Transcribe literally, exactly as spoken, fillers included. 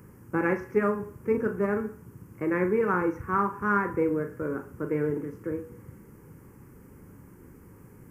but I still think of them, and I realize how hard they work for, for their industry.